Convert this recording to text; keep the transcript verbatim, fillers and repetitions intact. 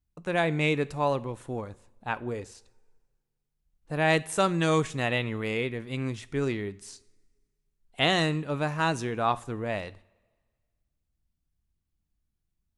but that I made a tolerable fourth, at whist. That I had some notion, at any rate, of English billiards, and of a hazard off the red.